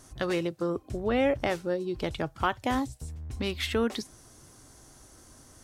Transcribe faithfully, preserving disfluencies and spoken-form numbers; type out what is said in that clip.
available wherever you get your podcasts. Make sure to